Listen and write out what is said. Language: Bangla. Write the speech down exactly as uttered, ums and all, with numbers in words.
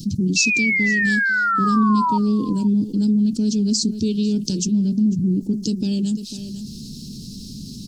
ভুল স্বীকার করে না। ওরা মনে করো ওরা ওরা মনে করে যে ওরা সুপেরিয়র, তার জন্য ওরা কোনো ভুল করতে পারে না।